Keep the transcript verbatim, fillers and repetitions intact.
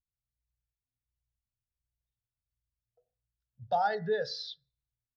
By this,